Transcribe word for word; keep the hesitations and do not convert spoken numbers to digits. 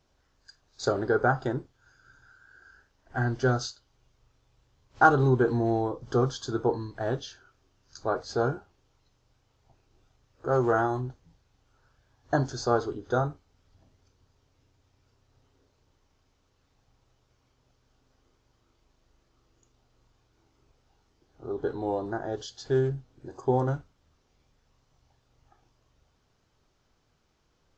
So I'm going to go back in and just add a little bit more dodge to the bottom edge, like so. Go round, emphasize what you've done. A little bit more on that edge too, in the corner.